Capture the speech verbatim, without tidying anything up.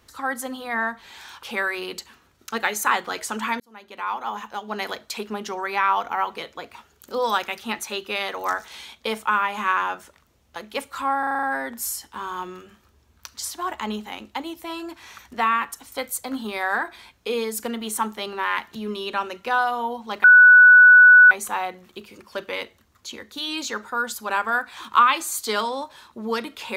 cards in here. Carried, like I said, like sometimes when I get out, I'll when I like take my jewelry out, or I'll get like, oh, like I can't take it, or if I have uh, gift cards, um, just about anything. Anything that fits in here is going to be something that you need on the go. Like I said, you can clip it to your keys, your purse, whatever. I still would carry